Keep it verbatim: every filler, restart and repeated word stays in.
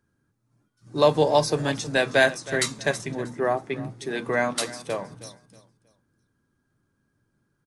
Lovell also mentioned that bats during testing were dropping to the ground like stones.